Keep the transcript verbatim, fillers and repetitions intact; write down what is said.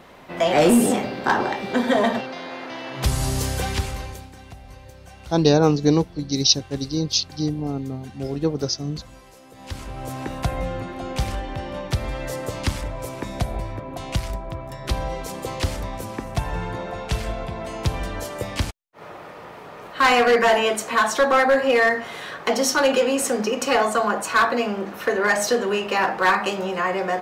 Thanks. Amen. Bye-bye. Kandi yaranzwe no kugira ishyaka ryinshi ry'Imana mu buryo budasanzwe. Hi everybody, it's Pastor Barbara here. I just want to give you some details on what's happening for the rest of the week at Bracken United Methodist.